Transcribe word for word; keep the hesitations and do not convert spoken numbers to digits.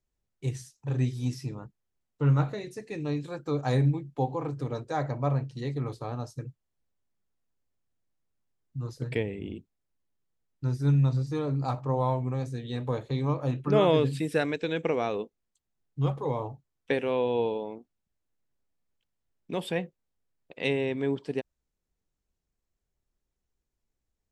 Es riquísima. Pero el más que dice que no hay, resto- hay muy pocos restaurantes acá en Barranquilla que lo saben hacer. No sé. Ok. No sé, no sé si has probado alguno que esté bien, porque es que hay, uno- hay el problema que No, te- sinceramente no he probado, no has probado. pero no sé. Eh, me gustaría